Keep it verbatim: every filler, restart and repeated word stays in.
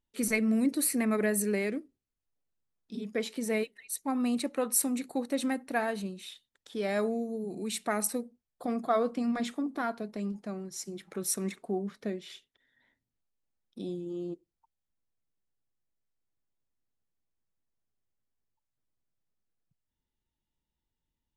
Pesquisei muito o cinema brasileiro e pesquisei principalmente a produção de curtas-metragens, que é o, o espaço com o qual eu tenho mais contato até então, assim, de produção de curtas. E